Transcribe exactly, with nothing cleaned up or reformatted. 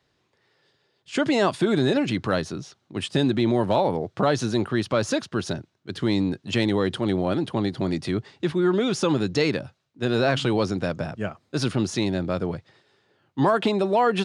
Stripping out food and energy prices, which tend to be more volatile, prices increased by six percent between January twenty-one and twenty twenty-two. If we remove some of the data, then it actually wasn't that bad. Yeah. This is from C N N, by the way. Marking the largest